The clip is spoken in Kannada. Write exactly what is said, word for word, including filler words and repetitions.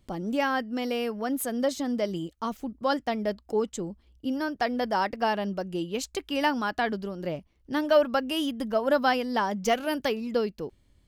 ಪಂದ್ಯ ಆದ್ಮೇಲೆ ಒಂದ್ ಸಂದರ್ಶನ್ದಲ್ಲಿ ಆ ಫುಟ್ಬಾಲ್ ತಂಡದ್ ಕೋಚು ಇನ್ನೊಂದ್ ತಂಡದ್ ಆಟಗಾರನ್ ಬಗ್ಗೆ ಎಷ್ಟ್ ಕೀಳಾಗ್ ಮಾತಾಡುದ್ರು ಅಂದ್ರೆ ನಂಗ್ ಅವ್ರ್ ಬಗ್ಗೆ ಇದ್ದ್ ಗೌರವ ಎಲ್ಲ ಜರ್ರಂತ ಇಳ್ದೋಯ್ತು.